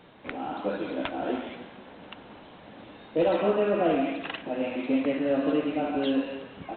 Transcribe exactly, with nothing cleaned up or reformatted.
Nah, seperti kita tarik. Pero, kalau tayo kayo, parang i-cancel na ako rin